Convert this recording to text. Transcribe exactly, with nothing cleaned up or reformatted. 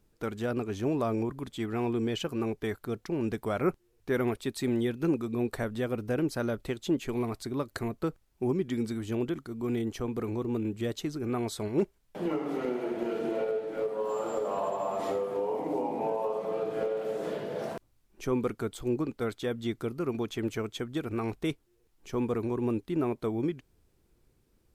Terjana Jung Langur Chibran Lumeshak Nang Teker Chung Dequar, Terang Chitsim Nirdan Gong Kabjagar Darim Salab Terchin Chunglang Zigla Kant, Umi Jing Jungdil Gonin Chomber Horman Jachis Nang Song. Chomber Katsungun Ter Chabji Kurder Bochim Chobjir Nangte, Chomber Horman Tinang Tawumi.